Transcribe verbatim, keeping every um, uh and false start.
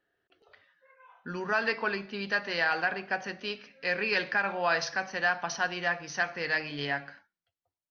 Lurralde kolektibitatea aldarrikatzetik herri elkargoa eskatzera pasa dira gizarte eragileak.